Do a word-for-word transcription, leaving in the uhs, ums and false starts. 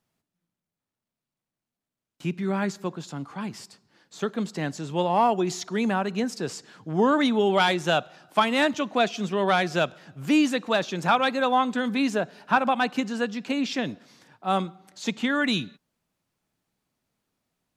Keep your eyes focused on Christ. Circumstances will always scream out against us. Worry will rise up. Financial questions will rise up. Visa questions. How do I get a long-term visa? How about my kids' education? Um, security.